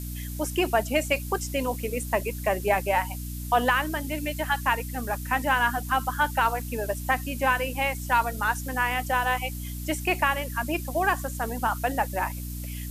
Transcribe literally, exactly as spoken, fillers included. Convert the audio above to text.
उसकी वजह से कुछ दिनों के लिए स्थगित कर दिया गया है और लाल मंदिर में जहां कार्यक्रम रखा जा रहा था वहां कावड़ की व्यवस्था की जा रही है। श्रावण मास मनाया जा रहा है, जिसके कारण अभी थोड़ा सा समय वहां पर लग रहा है।